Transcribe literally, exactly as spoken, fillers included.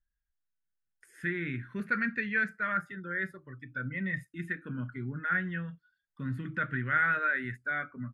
Sí, justamente yo estaba haciendo eso porque también es- hice como que un año consulta privada y estaba como